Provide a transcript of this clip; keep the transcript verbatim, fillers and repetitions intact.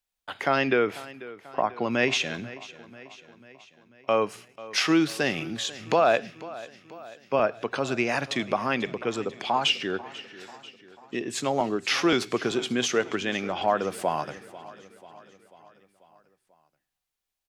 kind of proclamation of true things, but but because of the attitude behind it, because of the posture, it's no longer truth because it's misrepresenting the heart of the Father.